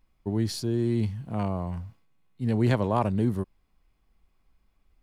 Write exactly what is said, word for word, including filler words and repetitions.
we see, uh, you know, we have a lot of new